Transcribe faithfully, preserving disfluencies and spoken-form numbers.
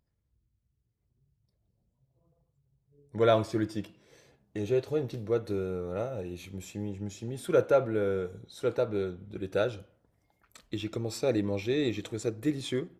Voilà, anxiolytique. Et j'avais trouvé une petite boîte de, voilà, et je me suis mis, je me suis mis sous la table, euh, sous la table de l'étage, et j'ai commencé à les manger, et j'ai trouvé ça délicieux.